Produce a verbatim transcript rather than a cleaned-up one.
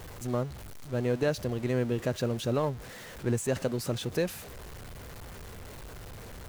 זמן, ואני יודע שאתם רגילים לברכת שלום שלום ולשיח כדורסל שוטף.